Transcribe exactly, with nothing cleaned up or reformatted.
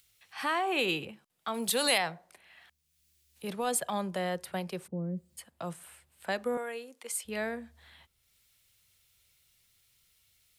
Hi, I'm Julia. It was on the twenty-fourth of February this year.